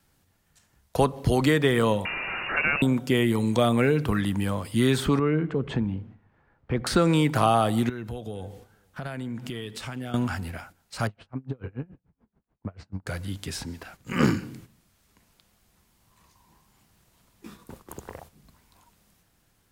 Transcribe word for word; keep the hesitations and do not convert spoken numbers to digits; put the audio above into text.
곧 보게 되어 하나님께 영광을 돌리며 예수를 쫓으니 백성이 다 이를 보고 하나님께 찬양하니라. 사십삼 절 말씀까지 읽겠습니다.